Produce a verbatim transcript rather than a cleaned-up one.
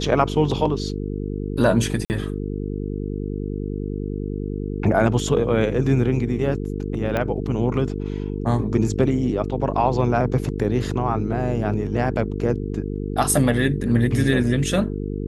مش العب سولز خالص. لا مش كتير. انا بص، الدن رينج ديت هي لعبه اوبن وورلد، اه وبالنسبه لي يعتبر اعظم لعبه في التاريخ نوعا ما، يعني لعبه بجد. احسن من ريد من ريد ديد يعني. ريديمشن.